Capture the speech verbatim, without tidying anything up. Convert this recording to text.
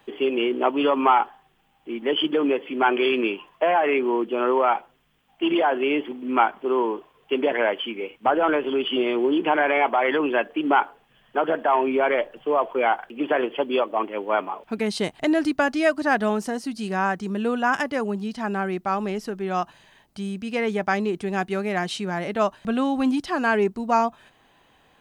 အစင်းနေနောက်ပြီးတော့မှဒီလက်ရှိလုပ်တဲ့စီမံကိန်းတွေအဲ့အရာတွေကိုကျွန်တော်တို့ကတိရစေဆိုပြီးမှသူတို့တင်ပြထားတာရှိတယ်။ဘာကြောင့်လဲဆိုလို့ရှိရင်ဝန်ကြီးဌာနတိုင်းကဘာတွေလုပ်နေတာတိမှနောက်ထပ်တောင်းယူရတဲ့အစိုးရအဖွဲ့ကဒီကိစ္စတွေဆက်ပြီးတော့ကောင်းတယ်ဝဲမှာဟုတ်ကဲ့ရှင် N L D ပါတီရဲ့ဥက္ကဋ္ဌဒေါ်အောင်ဆန်းစုကြည်ကဒီမလိုလားအပ်တဲ့ဝန်ကြီးဌာနတွေပေါင်းမယ်ဆိုပြီးတော့ဒီပြီးခဲ့တဲ့ရက်ပိုင်းတွေအတွင်းကပြောခဲ့တာရှိပါတယ်အဲ့တော့ဘလို့ဝန်ကြီးဌာနတွေပူးပေါင်း